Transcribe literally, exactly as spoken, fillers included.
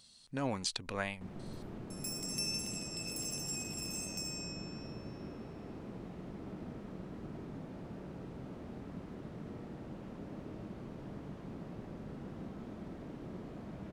No one's to blame.